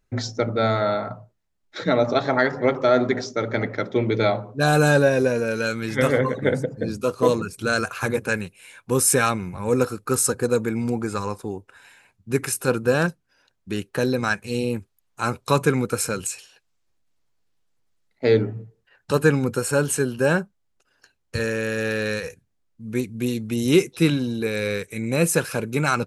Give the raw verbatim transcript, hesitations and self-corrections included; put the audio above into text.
ديكستر ده انا اخر حاجه اتفرجت على ديكستر كان الكرتون بتاعه. لا لا لا لا لا لا، مش ده خالص، مش ده خالص، لا لا، حاجة تانية. بص يا عم، هقول لك القصة كده بالموجز على طول. ديكستر ده بيتكلم عن ايه؟ عن قاتل متسلسل. حلو. قاتل متسلسل ده آه بي بي بيقتل آه الناس الخارجين عن